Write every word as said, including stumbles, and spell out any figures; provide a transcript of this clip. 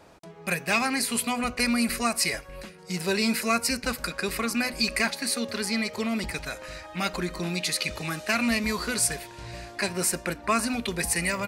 Предаване с основна тема инфлация. Идва ли инфлацията, в какъв размер и как ще се отрази на икономиката? Макроикономически коментар на Емил Хърсев. Как да се предпазим от обезценяване